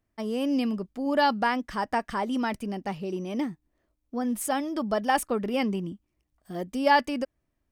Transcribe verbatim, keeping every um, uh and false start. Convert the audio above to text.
ನಾ ಏನ್ ನಿಮ್ಗ್ ಪೂರಾ ಬ್ಯಾಂಕ್ ಖಾತಾ ಖಾಲಿ ಮಾಡ್ತೀನಂತ ಹೇಳಿನೇನ, ಒಂದ್ ಸಣ್ದು ಬದ್ಲಾಸ್ಕೊಡ್ರಿ ಅಂದಿನಿ, ಅತೀಯಾತಿದು.